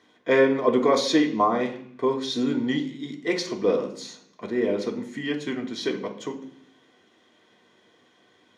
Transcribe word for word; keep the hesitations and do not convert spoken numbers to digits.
Og du kan også se mig på side ni i Ekstrabladet. Og det er altså den fireogtyvende december to